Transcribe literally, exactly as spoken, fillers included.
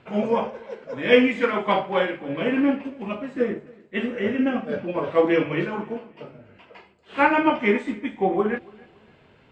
Kongoa. Le ai se rau kapua e ko ngai me kupu na pese. Ele ele me kupu ma kaure mo ele ko. Kana ma kere si piko wele.